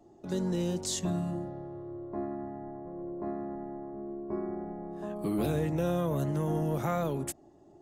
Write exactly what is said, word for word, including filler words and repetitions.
Been there too. Right now I know how to